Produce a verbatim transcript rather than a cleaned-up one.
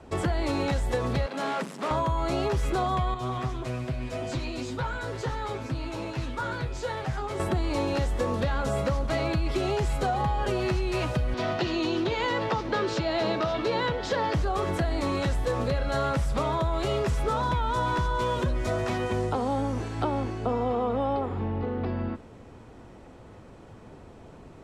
Jestem wierna swoim snom. Dziś walczę o dni, walczę o sny. Jestem gwiazdą tej historii i nie poddam się, bo wiem, czego chcę. Jestem wierna swoim snom. O, o, o.